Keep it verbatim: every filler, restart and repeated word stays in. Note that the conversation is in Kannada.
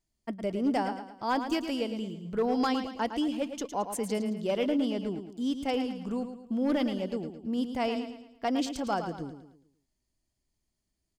ಆದ್ದರಿಂದ ಆದ್ಯತೆಯಲ್ಲಿ ಬ್ರೋಮೈಡ್ ಅತಿ ಹೆಚ್ಚು ಆಕ್ಸಿಜನ್, ಎರಡನೆಯದು ಈಥೈಲ್ ಗ್ರೂಪ್, ಮೂರನೆಯದು ಮೀಥೈಲ್ ಕನಿಷ್ಠವಾದುದು.